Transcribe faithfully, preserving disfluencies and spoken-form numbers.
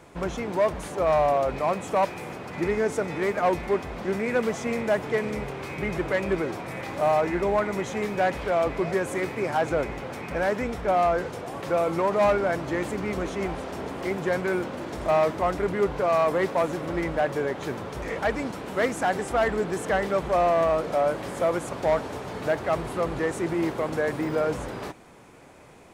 Machine works uh, non-stop, giving us some great output. You need a machine that can be dependable. Uh, you don't want a machine that uh, could be a safety hazard. And I think uh, the Loadall and J C B machines in general uh, contribute uh, very positively in that direction. I think very satisfied with this kind of uh, uh, service support that comes from J C B, from their dealers.